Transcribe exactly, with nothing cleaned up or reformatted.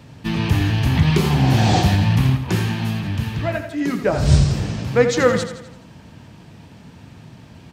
Right up to you guys. Make sure it's